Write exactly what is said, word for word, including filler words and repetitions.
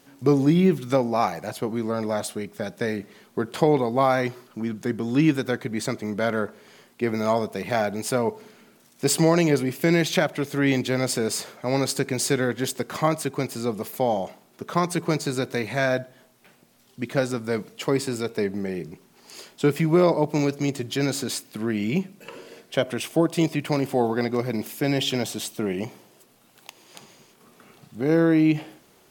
believed the lie. That's what we learned last week, that they were told a lie. We, they believed that there could be something better given all that they had. And so this morning, as we finish chapter three in Genesis, I want us to consider just the consequences of the fall, the consequences that they had because of the choices that they've made. So if you will, open with me to Genesis three, chapters fourteen through twenty-four. We're going to go ahead and finish Genesis three. Very